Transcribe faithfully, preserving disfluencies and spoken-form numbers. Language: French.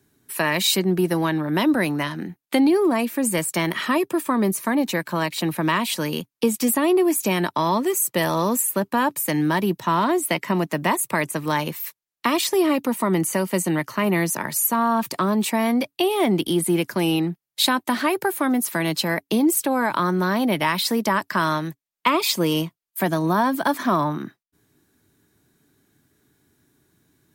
Fuss shouldn't be the one remembering them. The new life-resistant, high-performance furniture collection from Ashley is designed to withstand all the spills, slip-ups, and muddy paws that come with the best parts of life. Ashley high-performance sofas and recliners are soft, on-trend, and easy to clean. Shop the high-performance furniture in-store or online at ashley dot com. Ashley, for the love of home.